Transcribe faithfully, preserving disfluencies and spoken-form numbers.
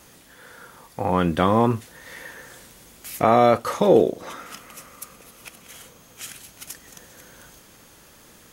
on Dom. Uh, Cole.